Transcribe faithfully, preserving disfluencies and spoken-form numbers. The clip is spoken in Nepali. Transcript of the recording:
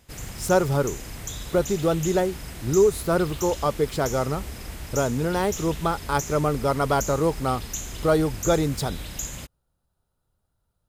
सर्भहरू प्रतिद्वन्द्वीलाई लो सर्भको अपेक्षा गर्न र निर्णायक रूपमा आक्रमण गर्नबाट रोक्न प्रयोग गरिन्छन्।